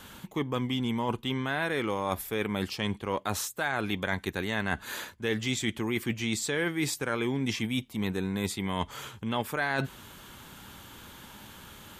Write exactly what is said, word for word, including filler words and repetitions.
Cinque bambini morti in mare, lo afferma il centro Astalli, branca italiana del Jesuit Refugee Service, tra le undici vittime dell'ennesimo naufragio.